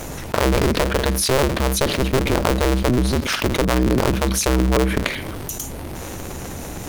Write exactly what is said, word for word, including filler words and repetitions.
eine Interpretation tatsächlich mittelalterlicher Musikstücke war in den Anfangsjahren häufig.